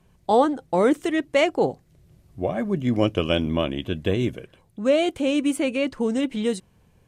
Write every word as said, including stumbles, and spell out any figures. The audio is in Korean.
on earth를 빼고 Why would you want to lend money to David? 왜 데이빗에게 돈을 빌려주